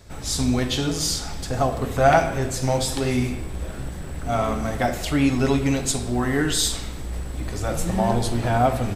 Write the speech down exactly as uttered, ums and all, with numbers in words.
some witches to help with that. It's mostly, um, I got three little units of warriors because that's the models we have. And